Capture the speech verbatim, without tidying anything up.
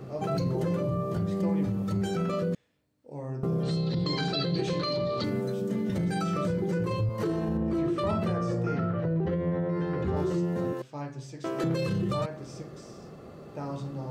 of the North Estonian Republic, or the University of Michigan, University of Massachusetts. If you're from that state, it costs like five to six, five to six thousand dollars.